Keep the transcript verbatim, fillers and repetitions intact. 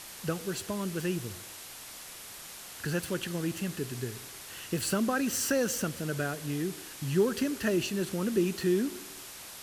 Don't respond with evil, because that's what you're going to be tempted to do. If somebody says something about you, your temptation is going to be to